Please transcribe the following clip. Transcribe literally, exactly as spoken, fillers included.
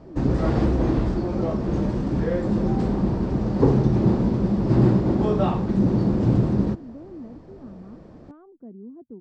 કામ કર્યું હતું.